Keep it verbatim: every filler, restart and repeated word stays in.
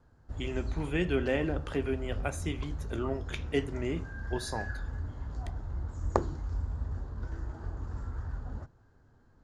Il ne pouvait de l'aile prévenir assez vite l'oncle Edmé au centre.